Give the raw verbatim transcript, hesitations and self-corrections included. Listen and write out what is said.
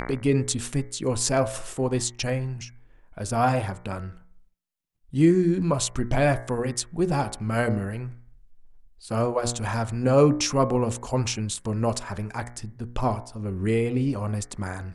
begin to fit yourself for this change, as I have done. You must prepare for it without murmuring, so as to have no trouble of conscience for not having acted the part of a really honest man.